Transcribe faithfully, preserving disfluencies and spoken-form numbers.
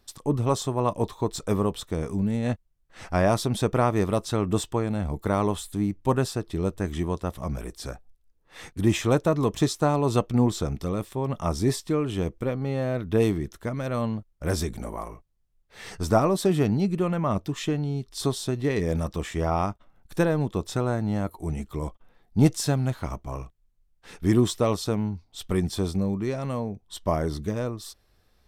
odhlasovala odchod z Evropské unie a já jsem se právě vracel do Spojeného království po deseti letech života v Americe. Když letadlo přistálo, zapnul jsem telefon a zjistil, že premiér David Cameron rezignoval. Zdálo se, že nikdo nemá tušení, co se děje, natož já, kterému to celé nějak uniklo. Nic jsem nechápal. Vyrůstal jsem s princeznou Dianou, Spice Girls.